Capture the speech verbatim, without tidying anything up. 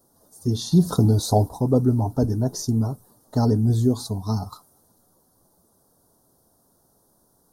Ces chiffres ne sont probablement pas des maxima car les mesures sont rares.